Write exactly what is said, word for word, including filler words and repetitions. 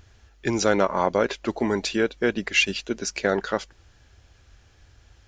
In seiner Arbeit dokumentiert er die Geschichte des Kernkraftwerks.